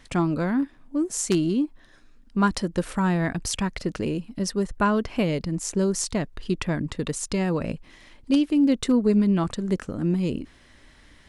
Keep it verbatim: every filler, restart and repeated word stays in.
Stronger? We'll see, muttered the friar abstractedly, as with bowed head and slow step he turned to the stairway, leaving the two women not a little amazed.